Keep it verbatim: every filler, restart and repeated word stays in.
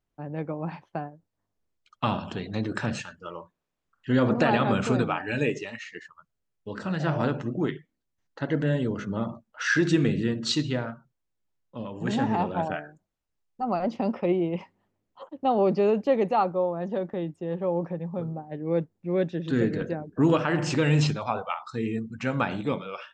买那个 WiFi。啊，对，那就看选择喽，就是要不那 带两 WiFi 本书，对吧？贵吗？《人类简史》什么的，我看了一下，好像不贵。它这边有什么十几美金七天，呃，无那还限制的 WiFi。好，那完全可以。那我觉得这个价格我完全可以接受，我肯定会买。如果如果只是这对对，个价格，如果还是几个人一起的话，对吧？可以只买一个嘛，对吧？